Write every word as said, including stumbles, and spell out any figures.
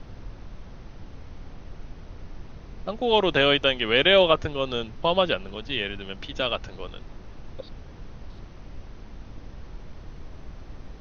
한국어로 되어 있다는 게 외래어 같은 거는 포함하지 않는 거지? 예를 들면 피자 같은 거는.